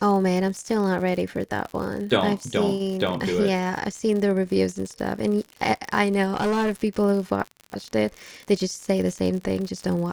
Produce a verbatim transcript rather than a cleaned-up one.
Oh man, I'm still not ready for that one. Don't, I've don't, seen, don't do it. Yeah, I've seen the reviews and stuff, and I, I know a lot of people who've watched it. They just say the same thing. Just don't watch